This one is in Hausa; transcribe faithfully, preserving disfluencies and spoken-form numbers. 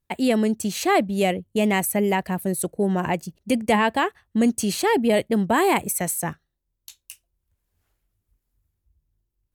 a iya minti sha biyar yana sallah kafin su koma aji. Duk da haka, minti sha biyar ɗin baya isassa.